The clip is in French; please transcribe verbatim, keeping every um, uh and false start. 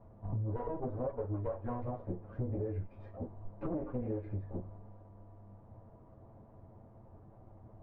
Nous avons besoin d'un devoir d'urgence des privilèges fiscaux, tous les privilèges fiscaux.